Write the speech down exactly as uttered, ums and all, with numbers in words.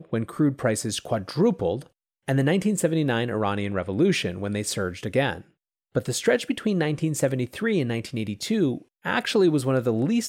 when crude prices quadrupled, and the nineteen seventy-nine Iranian Revolution when they surged again. But the stretch between nineteen seventy-three and nineteen eighty-two actually was one of the least